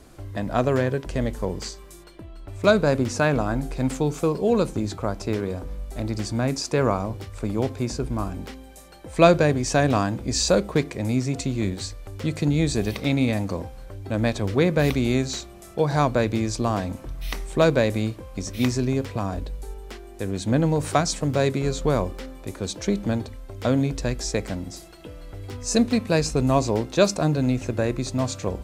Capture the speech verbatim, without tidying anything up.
and other added chemicals. Flowbaby Saline can fulfill all of these criteria, and it is made sterile for your peace of mind. Flowbaby Saline is so quick and easy to use, you can use it at any angle, no matter where baby is or how baby is lying. Flowbaby is easily applied. There is minimal fuss from baby as well, because treatment only takes seconds. Simply place the nozzle just underneath the baby's nostril